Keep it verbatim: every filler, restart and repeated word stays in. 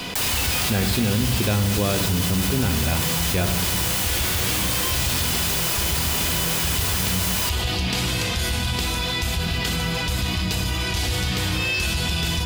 날씨는 기량과 정성뿐 아니라 기압,